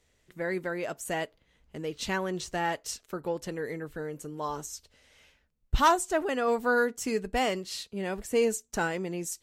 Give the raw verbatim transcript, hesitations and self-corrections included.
very, very upset, and they challenged that for goaltender interference and lost. Pasta went over to the bench, you know, because he has time and he's